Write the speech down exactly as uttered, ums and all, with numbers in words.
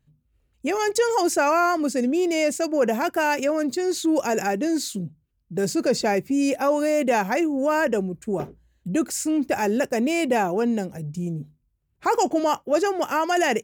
Yawancin Hausawa musulmi ne, saboda haka yawancinsu al'adunsu da suka shafi aure da haihuwa da mutuwa duk sun ta'allaka ne da wannan addini. Haka kuma wajen mu'amala da